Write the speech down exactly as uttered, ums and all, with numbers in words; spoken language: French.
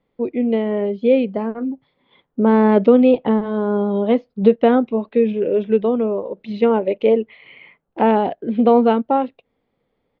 où une euh, vieille dame m'a donné un reste de pain pour que je, je le donne aux, aux pigeons avec elle euh, dans un parc.